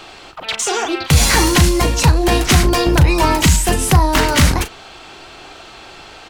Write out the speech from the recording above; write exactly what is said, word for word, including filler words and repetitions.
한 번 나 정말 정말 몰랐었어.